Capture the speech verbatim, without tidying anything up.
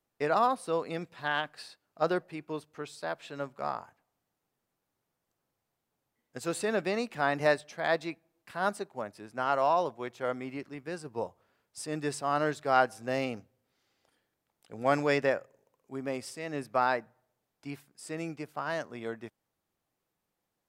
it also impacts other people's perception of God. And so sin of any kind has tragic consequences, not all of which are immediately visible. Sin dishonors God's name. And one way that we may sin is by def- sinning defiantly or def-